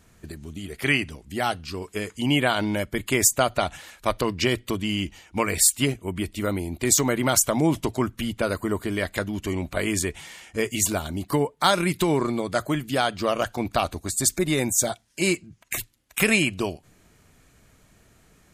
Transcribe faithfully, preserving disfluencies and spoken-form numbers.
devo dire, credo, viaggio eh, in Iran perché è stata fatta oggetto di molestie, obiettivamente. Insomma, è rimasta molto colpita da quello che le è accaduto in un paese eh, islamico. Al ritorno da quel viaggio ha raccontato questa esperienza e c- credo